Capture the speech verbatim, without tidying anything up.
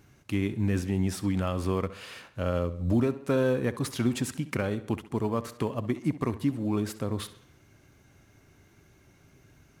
nezmění svůj názor. Budete jako Středočeský kraj podporovat to, aby i proti vůli starostů